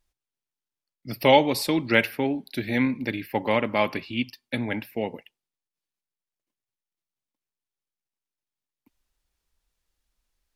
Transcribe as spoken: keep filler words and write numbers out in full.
The thaw was so dreadful to him that he forgot about the heat and went forward.